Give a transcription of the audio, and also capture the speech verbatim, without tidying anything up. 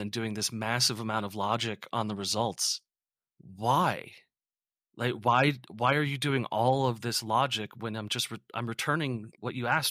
and doing this massive amount of logic on the results. Why? Like, why why are you doing all of this logic when I'm just re- I'm returning what you asked